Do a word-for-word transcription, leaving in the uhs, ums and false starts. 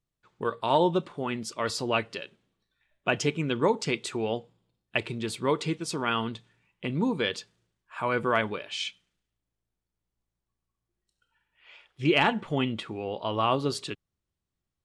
where all of the points are selected. By taking the rotate tool, I can just rotate this around and move it however I wish. The add point tool allows us to